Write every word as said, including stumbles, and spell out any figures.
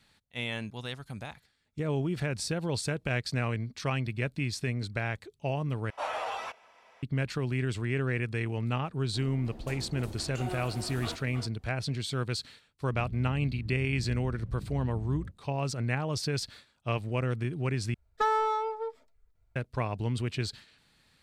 And will they ever come back? Yeah, well, we've had several setbacks now in trying to get these things back on the rail. Metro leaders reiterated they will not resume the placement of the seven thousand series trains into passenger service for about ninety days in order to perform a root cause analysis of what are the what is the problems, which is